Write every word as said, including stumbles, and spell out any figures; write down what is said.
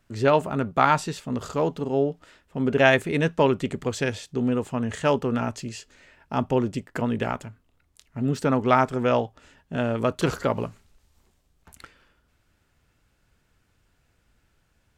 zelf aan de basis van de grote rol van bedrijven in het politieke proces door middel van hun gelddonaties aan politieke kandidaten. Hij moest dan ook later wel uh, wat terugkabbelen.